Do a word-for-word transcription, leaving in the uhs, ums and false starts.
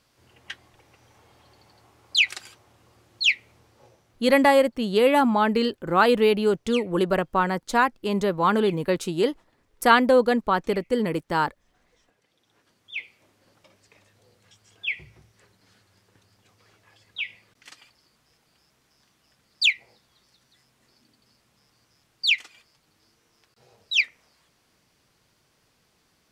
இரண்டாயிரத்தி ஏழாம் ஆண்டில் ராய் ரேடியோ டூ ஒளிபரப்பான சாட் என்ற வானொலி நிகழ்ச்சியில் சாண்டோகன் பாத்திரத்தில் நடித்தார்.